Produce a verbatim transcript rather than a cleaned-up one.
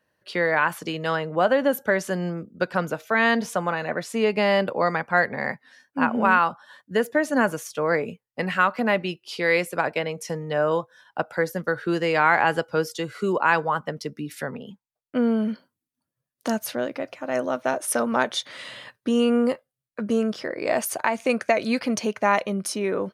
curiosity, knowing whether this person becomes a friend, someone I never see again, or my partner, that, mm-hmm. wow, this person has a story. And how can I be curious about getting to know a person for who they are as opposed to who I want them to be for me? Mm. That's really good, Kat. I love that so much. Being being curious. I think that you can take that into